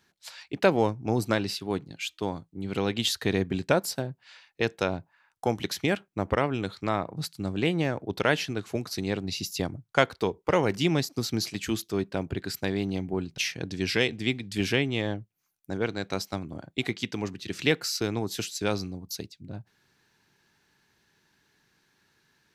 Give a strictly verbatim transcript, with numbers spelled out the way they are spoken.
Итого, мы узнали сегодня, что неврологическая реабилитация– это комплекс мер, направленных на восстановление утраченных функций нервной системы. Как то проводимость, ну, в смысле чувствовать там прикосновение, боль, движение, двигать движение, наверное, это основное. И какие-то, может быть, рефлексы, ну, вот все, что связано вот с этим, да.